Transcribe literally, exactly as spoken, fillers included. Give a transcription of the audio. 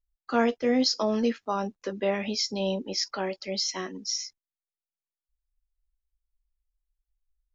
Carter's only font to bear his name is Carter Sans.